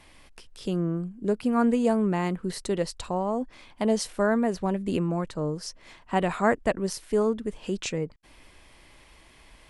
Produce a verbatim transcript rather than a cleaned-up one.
King, looking on the young man who stood as tall and as firm as one of the immortals, had a heart that was filled with hatred.